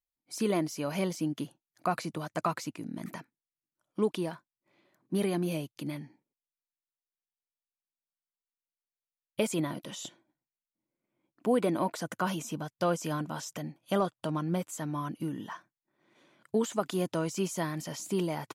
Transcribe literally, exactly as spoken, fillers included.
Silensio Helsinki kaksituhattakaksikymmentä. Lukija Mirjami Heikkinen. Esinäytös. Puiden oksat kahisivat toisiaan vasten elottoman metsämaan yllä. Usva kietoi sisäänsä sileät